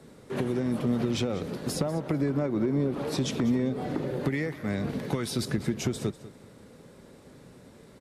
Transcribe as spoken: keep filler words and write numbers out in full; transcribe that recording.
поведението на държавата. Само преди една година всички ние приехме кой с какви чувства